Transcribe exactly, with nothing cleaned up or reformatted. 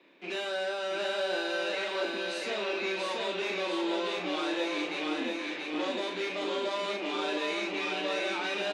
دائرة السوء وغضب الله عليهم وغضب الله عليهم ولعنهم